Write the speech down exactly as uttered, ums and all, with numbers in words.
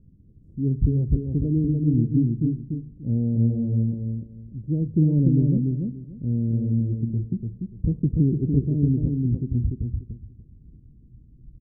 If you have a directement à la maison, euh, je pense que c'est au prochain